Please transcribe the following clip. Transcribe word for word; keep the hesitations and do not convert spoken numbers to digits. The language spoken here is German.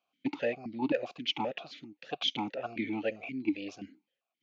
Beiträgen wurde auf den Status von Drittstaatangehörigen hingewiesen.